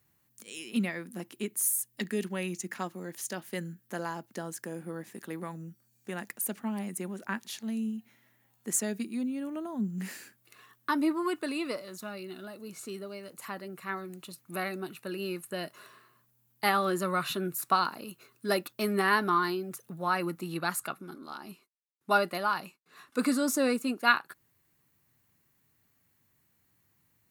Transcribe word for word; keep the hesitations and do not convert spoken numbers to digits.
you know, like it's a good way to cover if stuff in the lab does go horrifically wrong. Be like, surprise, it was actually the Soviet Union all along. And people would believe it as well, you know, like we see the way that Ted and Karen just very much believe that Elle is a Russian spy. Like, in their mind, why would the U S government lie? Why would they lie? Because also I think that